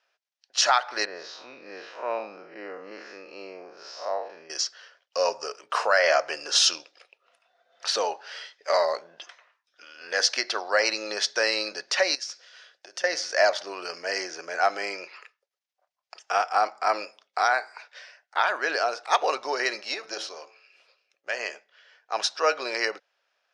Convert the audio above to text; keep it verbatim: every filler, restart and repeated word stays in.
chocolate from the very softness of the crab in the soup. So uh, let's get to rating this thing. The taste, the taste is absolutely amazing, man. I mean, I, I'm, I'm, I, I really, I, I want to go ahead and give this a, man. I'm struggling here.